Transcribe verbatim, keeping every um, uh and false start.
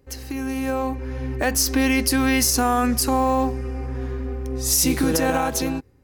Filio et Spiritui Sancto, sicut erat in